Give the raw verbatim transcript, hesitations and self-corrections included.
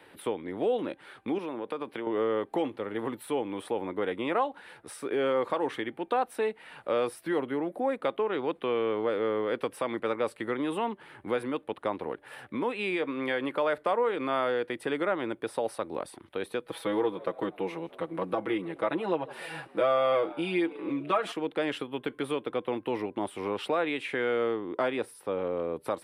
революционные волны, нужен вот этот э, контрреволюционный, условно говоря, генерал с э, хорошей репутацией, э, с твердой рукой, который вот э, этот самый Петроградский гарнизон возьмет под контроль. Ну и Николай второй на этой телеграмме написал согласен. То есть это своего рода такое тоже вот как бы одобрение Корнилова. Э, и дальше вот, конечно, тот эпизод, о котором тоже у нас уже шла речь, арест царского